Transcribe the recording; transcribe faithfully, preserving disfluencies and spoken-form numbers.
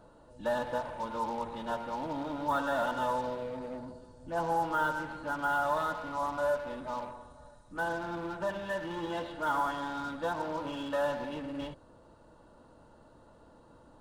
لا تأخذه سنة ولا نوم له ما في السماوات وما في الأرض من ذا الذي يشفع عنده إلا بإذنه